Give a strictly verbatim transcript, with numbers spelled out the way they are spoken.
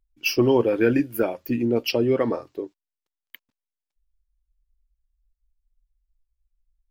Sono ora realizzati in acciaio ramato.